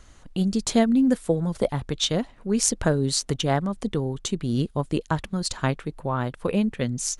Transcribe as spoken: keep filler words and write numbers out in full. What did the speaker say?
In determining the form of the aperture, we suppose the jamb of the door to be of the utmost height required for entrance.